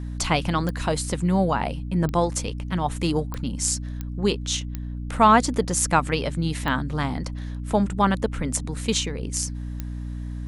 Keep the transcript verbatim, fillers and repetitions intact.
taken on the coasts of Norway, in the Baltic and off the Orkneys, which, prior to the discovery of Newfoundland, formed one of the principal fisheries.